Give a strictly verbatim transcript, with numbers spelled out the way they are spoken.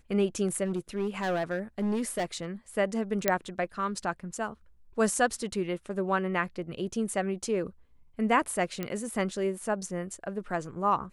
In eighteen seventy-three, however, a new section, said to have been drafted by Comstock himself, was substituted for the one enacted in eighteen seventy-two, and that section is essentially the substance of the present law.